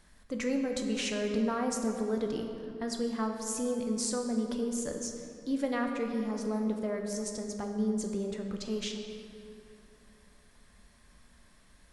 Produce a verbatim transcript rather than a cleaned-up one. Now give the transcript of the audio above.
The dreamer, to be sure, denies their validity, as we have seen in so many cases, even after he has learned of their existence by means of the interpretation.